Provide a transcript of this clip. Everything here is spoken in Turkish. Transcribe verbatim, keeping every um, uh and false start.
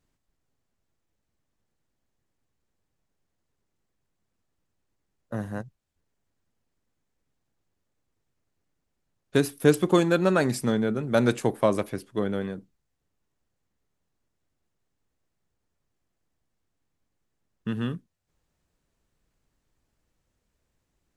Aha. Fes- Facebook oyunlarından hangisini oynuyordun? Ben de çok fazla Facebook oyunu oynuyordum. Hı hı.